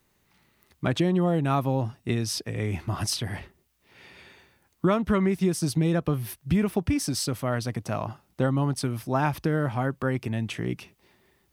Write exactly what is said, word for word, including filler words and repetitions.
My January novel is a monster. Run Prometheus is made up of beautiful pieces so far as I could tell. There are moments of laughter, heartbreak, and intrigue.